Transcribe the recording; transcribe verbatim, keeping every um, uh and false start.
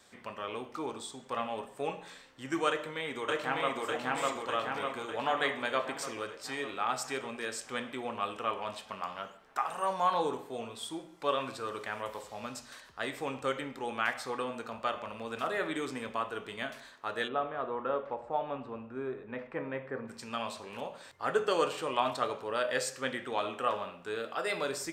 பண்ற அளவுக்கு ஒரு சூப்பரான ஒரு ஃபோன். இது வரைக்குமே இதோட கேமரா இதோட கேமரா சூப்பராக இருக்குது. One not eight mega pixel வச்சு லாஸ்ட் இயர் வந்து S twenty one ultra launch பண்ணாங்க. தரமான ஒரு ஃபோனு, சூப்பராக இருந்துச்சு அதோட camera performance. IPhone thirteen bro மேக்ஸோட வந்து கம்பேர் பண்ணும்போது நிறைய வீடியோஸ் நீங்கள் பார்த்துருப்பீங்க. அது எல்லாமே அதோட பர்ஃபார்மன்ஸ் வந்து நெக் அண்ட் நெக் இருந்துச்சுன்னு தான் நான் சொல்லணும். அடுத்த வருஷம் லான்ச் ஆக போகிற எஸ் டுவெண்ட்டி டூ அல்ட்ரா வந்து அதே மாதிரி